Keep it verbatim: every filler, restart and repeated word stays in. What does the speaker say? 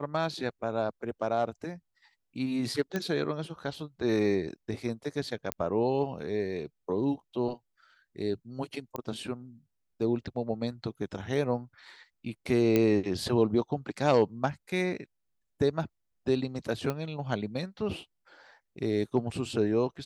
farmacia para prepararte y siempre se dieron esos casos de, de gente que se acaparó eh, productos, eh, mucha importación de último momento que trajeron y que se volvió complicado, más que temas de limitación en los alimentos, eh, como sucedió